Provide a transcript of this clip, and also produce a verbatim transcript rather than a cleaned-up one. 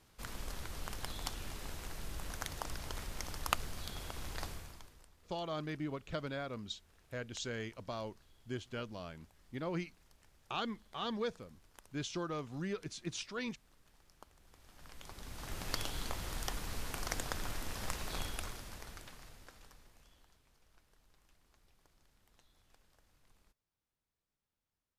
Thought on maybe what Kevin Adams had to say about this deadline. You know, he, I'm, I'm with him. This sort of real, it's, it's strange.